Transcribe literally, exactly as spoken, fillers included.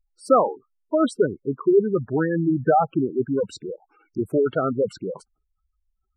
So, first thing, it created a brand new document with your upscale, your four times upscales.